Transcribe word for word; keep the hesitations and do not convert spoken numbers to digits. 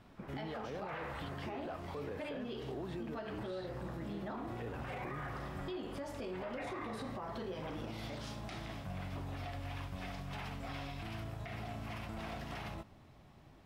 Quindi ecco qua. Ok, prendi un po' di colore corvino, inizia a stenderlo sul tuo supporto di M D F.